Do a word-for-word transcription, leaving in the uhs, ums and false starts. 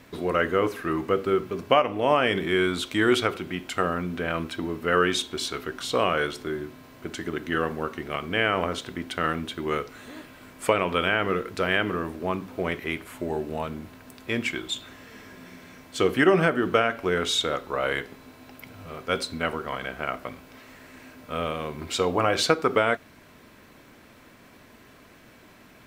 what I go through, but the, but the bottom line is gears have to be turned down to a very specific size. The particular gear I'm working on now has to be turned to a final diameter, diameter of one point eight four one inches. So if you don't have your back layer set right, uh, that's never going to happen. Um, so when I set the back